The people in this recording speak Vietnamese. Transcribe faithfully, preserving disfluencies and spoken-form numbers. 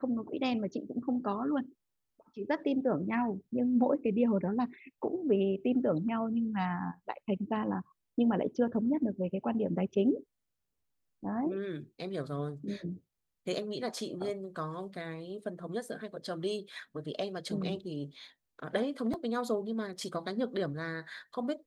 không có quỹ đen và chị cũng không có luôn. Chị rất tin tưởng nhau, nhưng mỗi cái điều đó là cũng vì tin tưởng nhau nhưng mà lại thành ra là nhưng mà lại chưa thống nhất được về cái quan điểm tài chính. Đấy. Ừ, em hiểu rồi. Ừ. Thế em nghĩ là chị nên có cái phần thống nhất giữa hai vợ chồng đi, bởi vì em và chồng ừ. em thì ở đấy thống nhất với nhau rồi, nhưng mà chỉ có cái nhược điểm là không biết